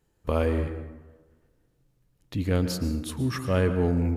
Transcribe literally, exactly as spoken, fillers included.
bei die ganzen Zuschreibungen,